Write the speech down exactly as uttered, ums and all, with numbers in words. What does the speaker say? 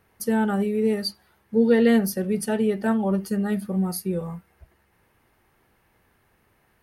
Funtsean, adibidez, Googleen zerbitzarietan gordetzen da informazioa.